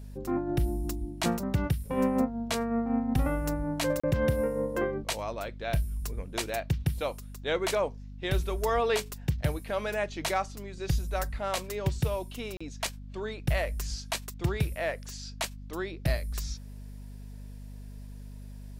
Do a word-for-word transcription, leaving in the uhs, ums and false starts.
Oh, I like that. We're going to do that. So there we go. Here's the whirly. And we coming at you. gospel musicians dot com. Neo Soul Keys. three X. three X. three X.